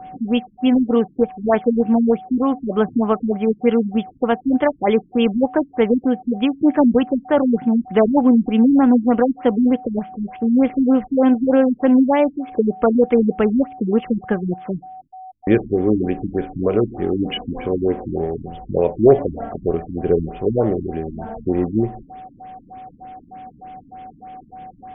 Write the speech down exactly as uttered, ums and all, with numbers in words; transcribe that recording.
физические нагрузки. Врачебному хирургу областного кардиохирургического центра Алексей Боков советует сердечникам быть осторожным. В дорогу непременно нужно брать с собой лекарства. Если вы в своем здоровье сомневаетесь, то без полета или поездки лучше отказаться. Если вы летите в самолете и увидите, что человеку стало плохо, который сидит рядом с вами или впереди,